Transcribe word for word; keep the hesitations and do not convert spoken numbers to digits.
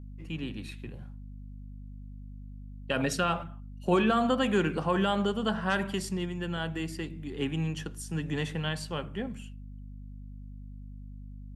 ile ilişkili. Ya mesela Hollanda'da görür, Hollanda'da da herkesin evinde neredeyse evinin çatısında güneş enerjisi var, biliyor musun?